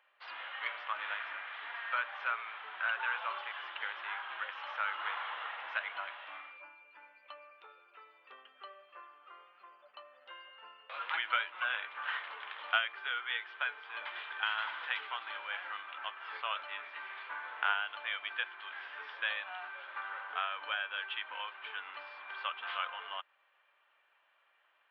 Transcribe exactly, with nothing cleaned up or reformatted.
Moving slightly later. But um, uh, there is obviously the security risk, so we're saying no. We vote no, because uh, it would be expensive and take funding away from other societies, and I think it would be difficult to sustain uh, where there are cheaper options, such as like online.